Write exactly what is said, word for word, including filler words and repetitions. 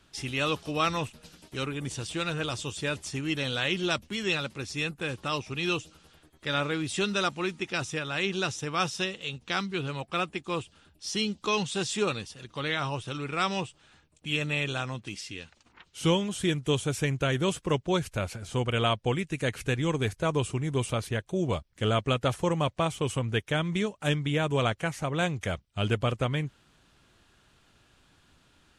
Exiliados cubanos y organizaciones de la sociedad civil en la isla piden al presidente de Estados Unidos que la revisión de la política hacia la isla se base en cambios democráticos sin concesiones. El colega José Luis Ramos tiene la noticia. Son ciento sesenta y dos propuestas sobre la política exterior de Estados Unidos hacia Cuba que la plataforma Pasos de Cambio ha enviado a la Casa Blanca, al Departamento